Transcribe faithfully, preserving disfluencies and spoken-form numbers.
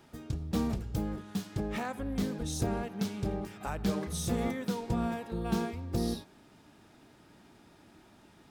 Having you beside me, I don't see the white lines.